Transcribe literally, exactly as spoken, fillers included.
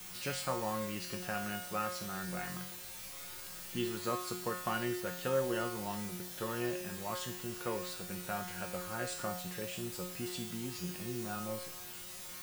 just how long these contaminants last in our environment. These results support findings that killer whales along the Victoria and Washington coasts have been found to have the highest concentrations of P C Bs in any mammals